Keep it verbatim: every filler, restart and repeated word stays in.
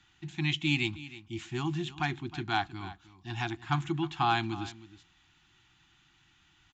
had finished eating, he filled his pipe with tobacco and had a comfortable time with his